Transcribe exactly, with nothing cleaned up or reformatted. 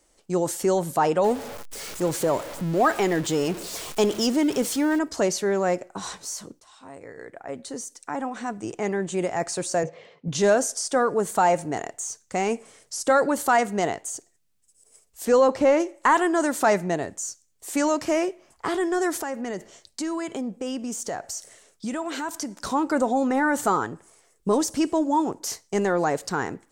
You'll feel vital. You'll feel more energy. And even if you're in a place where you're like, oh, I'm so tired. I just, I don't have the energy to exercise. Just start with five minutes, okay? Start with five minutes. Feel okay? Add another five minutes. Feel okay? Add another five minutes. Do it in baby steps. You don't have to conquer the whole marathon. Most people won't in their lifetime.